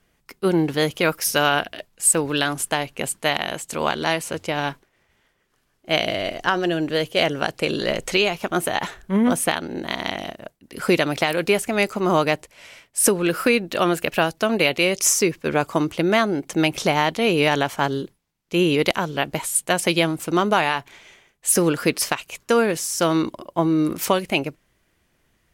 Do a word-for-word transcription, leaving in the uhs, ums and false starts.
undviker också solens starkaste strålar, så att jag eh, ja, men undviker elva till tre kan man säga. Mm. Och sen eh, skydda med kläder. Och det ska man ju komma ihåg att solskydd, om man ska prata om det, det är ett superbra komplement, men kläder är ju i alla fall, det är ju det allra bästa. Så jämför man bara solskyddsfaktor, som om folk tänker